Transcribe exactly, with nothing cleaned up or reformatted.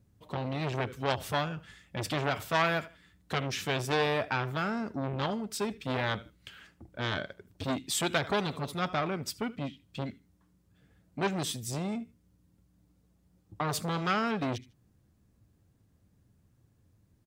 combien je vais pouvoir faire. Est-ce que je vais refaire comme je faisais avant ou non, tu sais, puis, euh, euh, puis suite à quoi, on a continué à parler un petit peu, puis, puis moi, je me suis dit, en ce moment, les